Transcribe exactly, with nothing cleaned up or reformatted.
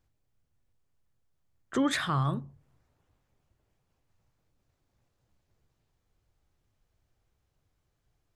猪肠、